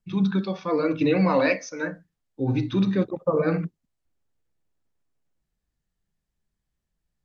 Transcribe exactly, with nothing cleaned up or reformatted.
tudo que eu tô falando, que nem uma Alexa, né? Ouvir tudo que eu tô falando.